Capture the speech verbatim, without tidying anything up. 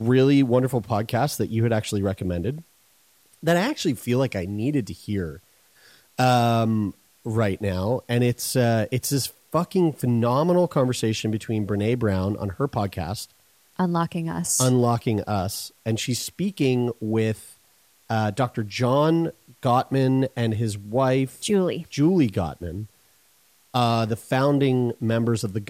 really wonderful podcast that you had actually recommended that I actually feel like I needed to hear um, right now. And it's uh, it's this fucking phenomenal conversation between Brene Brown on her podcast. Unlocking Us. Unlocking Us. And she's speaking with uh, Doctor John Gottman and his wife. Julie. Julie Gottman, uh, the founding members of the